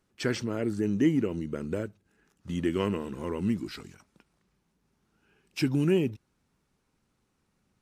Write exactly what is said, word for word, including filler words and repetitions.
چشم هر زنده ای را می بندد، دیدگان آنها را می گشاید. چگونه